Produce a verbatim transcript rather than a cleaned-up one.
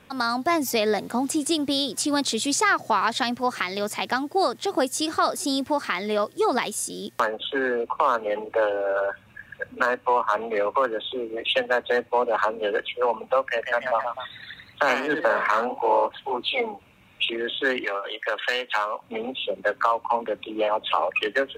忙伴随冷空气进逼，气温持续下滑。上一波寒流才刚过，这回七号新一波寒流又来袭。不管是跨年的那一波寒流，或者是现在这一波的寒流的，其实我们都可以看到，在日本、韩国附近，其实是有一个非常明显的高空的低压槽，也就是